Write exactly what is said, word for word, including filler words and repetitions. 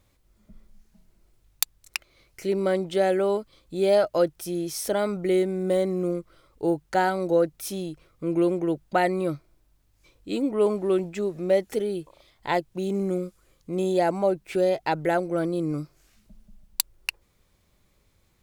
Kilimanjaro yɛ ɔti sramble mɛnu oka ŋgɔti ŋglo-ŋglo kpaniɔ. Iŋglo-ŋglo jub mɛtri akpinu ni yamɔtsyɔ ablangglɔninu.